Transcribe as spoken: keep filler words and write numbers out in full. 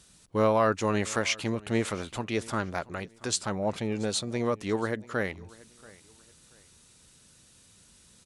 Well, our joining fresh came up to me for the twentieth time that night, this time wanting to know something about the overhead crane.